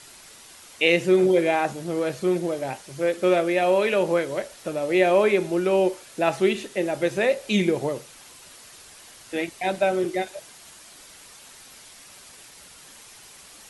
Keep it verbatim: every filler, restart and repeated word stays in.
Es un juegazo, es un juegazo. Todavía hoy lo juego, ¿eh? Todavía hoy emulo la Switch en la P C y lo juego. Me encanta, me encanta.